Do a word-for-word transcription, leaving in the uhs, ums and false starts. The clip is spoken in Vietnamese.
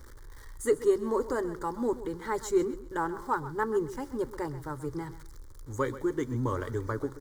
Dự kiến mỗi tuần có một đến hai chuyến đón khoảng năm nghìn khách nhập cảnh vào Việt Nam. Vậy quyết định mở lại đường bay quốc